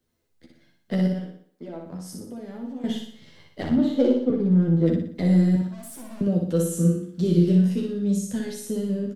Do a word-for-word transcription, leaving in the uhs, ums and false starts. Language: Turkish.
Eee, ya aslında bayağı var. E, ama şey sorayım önce. Eee, nasıl bir moddasın? Gerilim filmi mi istersin?